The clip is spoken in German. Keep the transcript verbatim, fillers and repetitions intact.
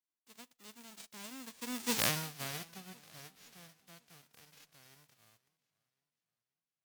Direkt neben den Steinen befindet sich eine weitere Kalksteinplatte und ein Stein.